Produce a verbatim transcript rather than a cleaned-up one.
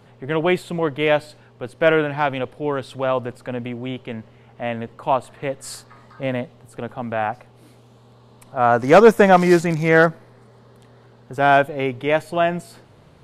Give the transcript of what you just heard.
You're going to waste some more gas, but it's better than having a porous weld that's going to be weak and, and it cause pits in it. It's going to come back. Uh, the other thing I'm using here is I have a gas lens.